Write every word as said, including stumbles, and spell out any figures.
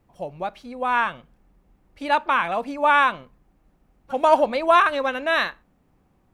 ผมว่าพี่ว่างพี่รับปากแล้วพี่ว่างผมบอกผมไม่ว่างไงวันนั้นน่ะ